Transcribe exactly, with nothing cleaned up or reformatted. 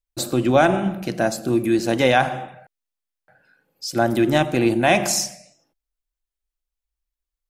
Persetujuan kita setujui saja ya. Selanjutnya pilih next.